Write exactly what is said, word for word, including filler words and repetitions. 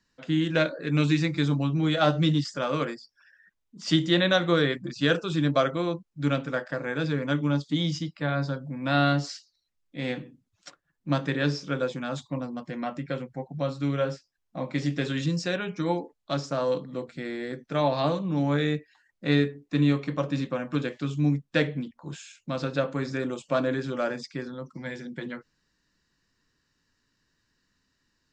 Aquí la- nos dicen que somos muy administradores. Sí tienen algo de, de cierto, sin embargo, durante la carrera se ven algunas físicas, algunas eh, materias relacionadas con las matemáticas un poco más duras, aunque si te soy sincero, yo hasta lo que he trabajado no he, he tenido que participar en proyectos muy técnicos, más allá pues de los paneles solares, que es en lo que me desempeño.